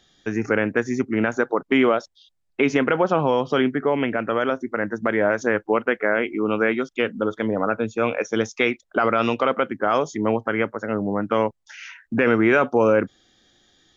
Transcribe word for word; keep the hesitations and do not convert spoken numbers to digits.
las diferentes disciplinas deportivas. Y siempre pues en los Juegos Olímpicos me encanta ver las diferentes variedades de deporte que hay y uno de ellos que, de los que me llama la atención es el skate. La verdad nunca lo he practicado, sí me gustaría pues en algún momento de mi vida poder